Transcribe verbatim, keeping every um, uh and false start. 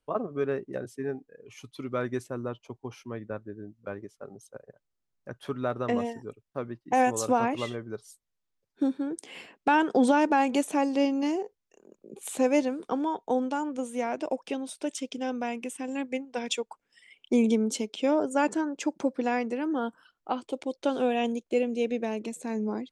Var mı böyle yani senin e, şu tür belgeseller çok hoşuma gider dediğin bir belgesel mesela yani. Ya türlerden Ee, bahsediyorum. Tabii ki isim evet, olarak var. hatırlamayabilirsin. Hı hı. Ben uzay belgesellerini severim ama ondan da ziyade okyanusta çekilen belgeseller benim daha çok ilgimi çekiyor. Zaten çok popülerdir ama Ahtapot'tan Öğrendiklerim diye bir belgesel var.